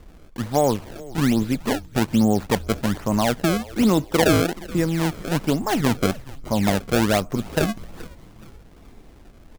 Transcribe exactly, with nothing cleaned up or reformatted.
voz e música, porque não houve captação de som na altura, e no trailer temos um filme mais bem feito, com maior qualidade de produção,